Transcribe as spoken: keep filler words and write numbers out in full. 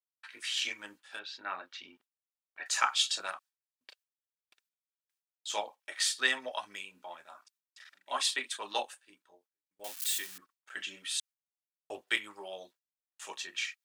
of human personality attached to that. So I'll explain what I mean by that. I speak to a lot of people who want to produce or B-roll footage